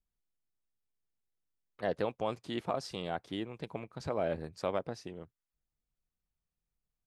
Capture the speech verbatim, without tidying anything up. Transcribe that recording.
É, tem um ponto que fala assim, aqui não tem como cancelar, a gente só vai pra cima.